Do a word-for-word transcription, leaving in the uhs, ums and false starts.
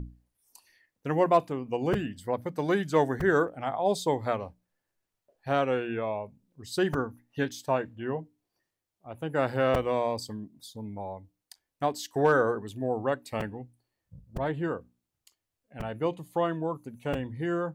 Then what about the, the leads? Well, I put the leads over here, and I also had a had a uh, receiver hitch type deal. I think I had uh, some some uh, not square, it was more rectangle right here, and I built a framework that came here